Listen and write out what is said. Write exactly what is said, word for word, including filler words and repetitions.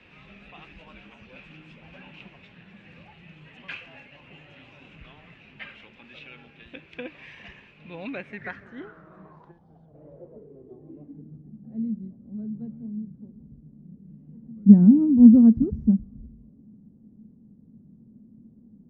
Je suis en train de déchirer mon cahier. Bon, bah c'est parti. Allez-y, on va se battre pour le micro. Bien, bonjour à tous.